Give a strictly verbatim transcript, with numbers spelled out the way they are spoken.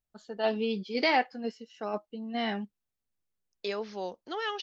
Você deve ir direto nesse shopping, né? Eu vou. Não é um